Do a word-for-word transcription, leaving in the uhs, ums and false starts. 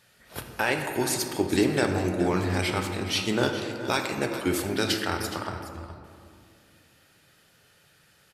Ein großes Problem der Mongolenherrschaft in China lag in der Prüfung des Staatsbeamten.